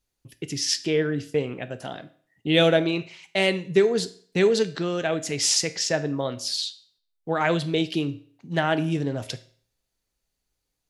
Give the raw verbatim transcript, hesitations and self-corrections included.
it's a scary thing at the time. You know what I mean? And there was, there was a good, I would say six, seven months where I was making not even enough to